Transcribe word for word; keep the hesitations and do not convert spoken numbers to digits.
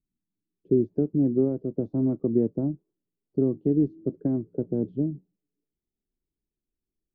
Czy istotnie była to ta sama kobieta, którą kiedyś spotkałem w katedrze?